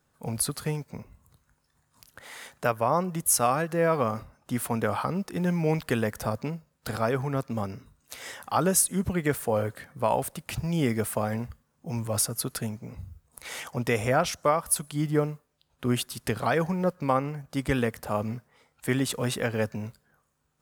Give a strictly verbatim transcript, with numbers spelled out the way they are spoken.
um zu trinken. Da waren die Zahl derer, die von der Hand in den Mund geleckt hatten, dreihundert Mann. Alles übrige Volk war auf die Knie gefallen, um Wasser zu trinken. Und der Herr sprach zu Gideon: Durch die dreihundert Mann, die geleckt haben, will ich euch erretten,